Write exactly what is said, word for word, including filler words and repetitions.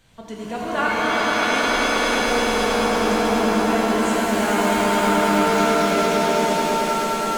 Notte di Capodanno.